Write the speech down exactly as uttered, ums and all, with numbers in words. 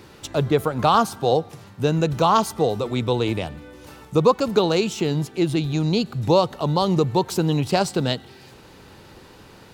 a different gospel than the gospel that we believe in. The book of Galatians is a unique book among the books in the New Testament